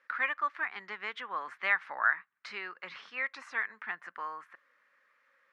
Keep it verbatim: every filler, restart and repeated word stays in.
Critical for individuals, therefore, to adhere to certain principles